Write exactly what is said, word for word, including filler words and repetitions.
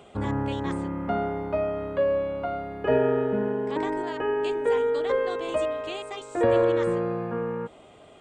なっています。価格は現在ご覧のページに掲載しております。